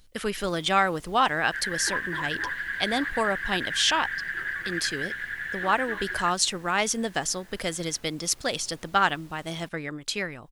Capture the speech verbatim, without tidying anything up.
If we fill a jar with water up to a certain height, and then pour a pint of shot into it, the water will be caused to rise in the vessel because it has been displaced at the bottom by the heavier material.